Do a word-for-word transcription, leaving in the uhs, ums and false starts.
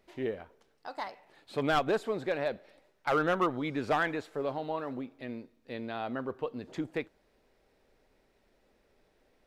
Yeah. Okay. So now this one's going to have, I remember we designed this for the homeowner, and we and, and uh, I remember putting the two thick